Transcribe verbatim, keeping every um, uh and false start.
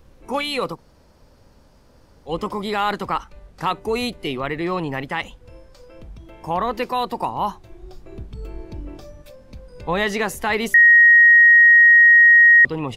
こいい男。男気があるとかかっこいいって言われるようになりたい。空手家とか？親父がスタイリストことにも